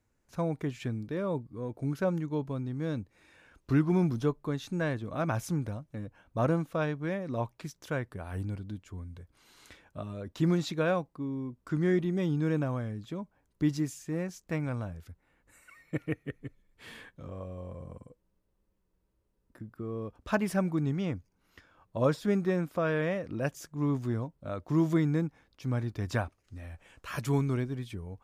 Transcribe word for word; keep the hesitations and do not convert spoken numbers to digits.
성옥해 주셨는데요. 어, 공삼육오 번님은 불금은 무조건 신나야죠. 아, 맞습니다. 예, 마룬파이브의 럭키 스트라이크. 아, 이 노래도 좋은데. 어, 김은 씨가요, 그, 금요일이면 이 노래 나와야죠. 비지스의 Staying Alive. 어, 그거, 팔이삼구 님이 Earth, Wind and Fire의 Let's Groove요. 아, 그루브 있는 주말이 되자. 네, 다 좋은 노래들이죠.